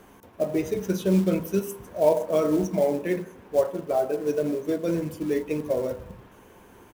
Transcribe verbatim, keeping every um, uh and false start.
A basic system consists of a roof-mounted water bladder with a movable insulating cover.